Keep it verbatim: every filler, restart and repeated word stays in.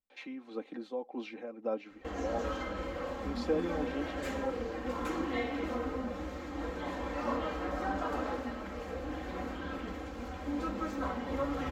ativos, aqueles óculos de realidade virtual, inserem a gente